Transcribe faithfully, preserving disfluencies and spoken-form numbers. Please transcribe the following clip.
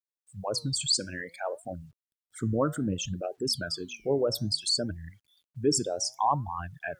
from Westminster Seminary, California. For more information about this message or Westminster Seminary, visit us online at